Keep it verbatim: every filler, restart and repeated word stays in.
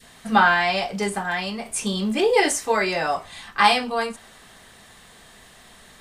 my design team videos for you. I am going